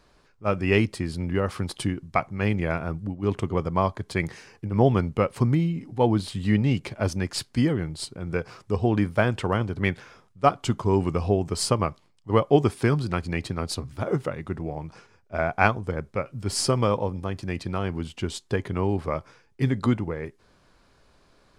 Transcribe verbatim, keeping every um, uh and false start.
like the eighties, and you reference to Batmania, and we'll talk about the marketing in a moment. But for me, what was unique as an experience and the, the whole event around it, I mean, that took over the whole the summer. There were other films in nineteen eighty-nine, some very, very good one uh, out there, but the summer of nineteen eighty-nine was just taken over in a good way.